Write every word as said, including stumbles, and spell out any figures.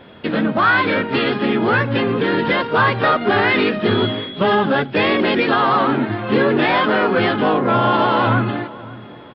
Even while you're busy working, do just like the birdies do. Though the day may be long, you never will go wrong.